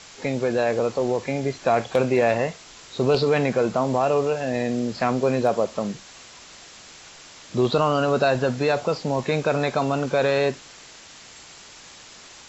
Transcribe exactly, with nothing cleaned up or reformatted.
Walking पे जाया करो, तो वॉकिंग भी स्टार्ट कर दिया है। सुबह सुबह निकलता हूँ बाहर और शाम को नहीं जा पाता हूँ। दूसरा उन्होंने बताया जब भी आपका स्मोकिंग करने का मन करे